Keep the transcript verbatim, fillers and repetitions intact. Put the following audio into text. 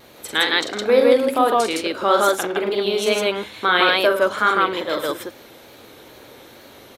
tonight, which I'm really looking forward to because I'm going to be using my vocal harmony pedal for